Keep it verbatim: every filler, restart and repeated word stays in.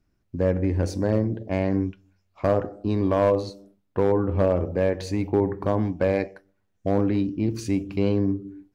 that the husband and her in-laws told her that she could come back only if she came